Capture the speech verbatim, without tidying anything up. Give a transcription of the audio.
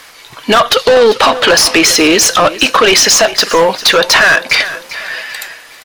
Not all poplar species are equally susceptible to attack.